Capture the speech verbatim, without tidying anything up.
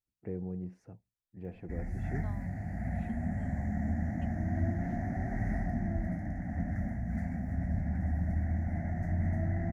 Premonição. Já chegou a assistir? Não. Não.